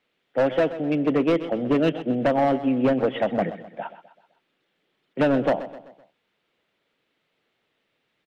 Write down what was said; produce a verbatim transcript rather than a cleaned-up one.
러시아 국민들에게 전쟁을 정당화하기 위한 것이라고 말했습니다. 이러면서